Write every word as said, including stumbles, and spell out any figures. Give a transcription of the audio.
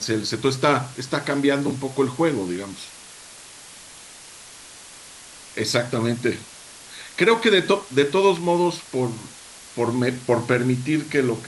se, se todo está, está cambiando un poco el juego, digamos. Exactamente. Creo que de, to, de todos modos, por, por, me, por permitir que lo